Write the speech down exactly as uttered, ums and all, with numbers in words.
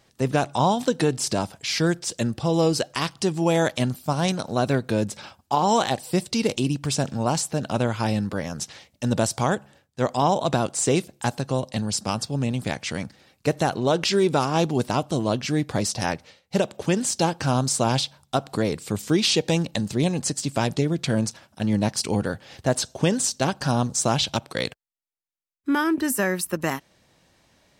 They've got all the good stuff, shirts and polos, activewear, and fine leather goods, all at fifty to eighty percent less than other high-end brands. And the best part? They're all about safe, ethical, and responsible manufacturing. Get that luxury vibe without the luxury price tag. Hit up quince.com slash upgrade for free shipping and three sixty-five day returns on your next order. That's quince.com slash upgrade. Mom deserves the best.